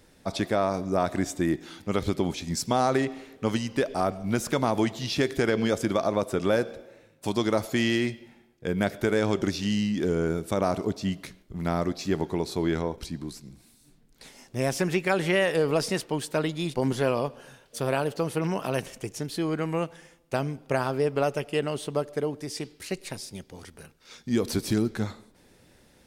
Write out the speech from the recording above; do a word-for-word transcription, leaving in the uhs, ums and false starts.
a čeká zákristii. No tak se tomu všichni smáli. No vidíte, a dneska má Vojtíšek, kterému je asi dvacet dva let, fotografii, na kterého drží farář Otík v náručí a okolo jsou jeho příbuzní. Ne, já jsem říkal, že vlastně spousta lidí pomřelo, co hráli v tom filmu, ale teď jsem si uvědomil, tam právě byla taky jedna osoba, kterou ty si předčasně pohřbil. Jo, Cecílka.